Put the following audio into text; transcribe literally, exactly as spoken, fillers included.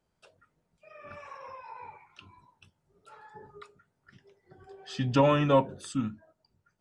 She joined up too.